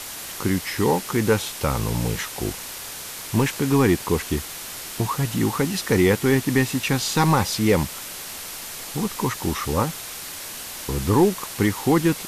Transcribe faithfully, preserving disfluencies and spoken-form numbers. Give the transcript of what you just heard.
крючок и достану мышку. Мышка говорит кошке: уходи, уходи скорее, а то я тебя сейчас сама съем. Вот кошка ушла. Вдруг приходит